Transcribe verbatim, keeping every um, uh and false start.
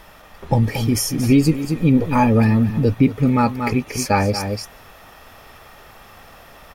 On his visit in Iran, the diplomat criticized